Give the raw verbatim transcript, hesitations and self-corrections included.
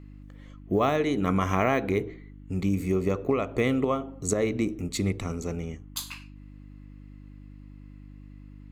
Wali na maharage ndivyo vyakula pendwa zaidi nchini Tanzania.